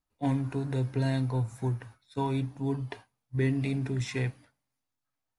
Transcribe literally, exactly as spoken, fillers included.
onto the plank of wood so it would bend into shape.